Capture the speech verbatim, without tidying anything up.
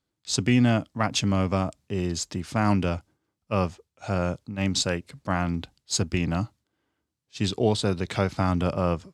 Sabina Rachimova is the founder of her namesake brand, Sabina. She's also the co-founder of